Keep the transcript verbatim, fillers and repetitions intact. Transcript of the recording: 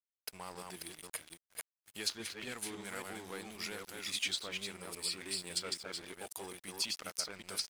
мало довели. Если в Первую мировую войну жертвы из числа мирного населения составили около пяти процентов